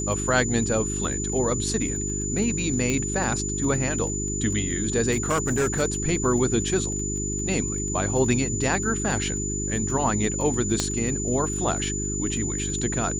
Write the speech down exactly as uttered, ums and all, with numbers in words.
A fragment of flint or obsidian may be made fast to a handle, to be used as a carpenter cuts paper with a chisel, namely by holding it dagger fashion and drawing it over the skin or flesh which he wishes to cut.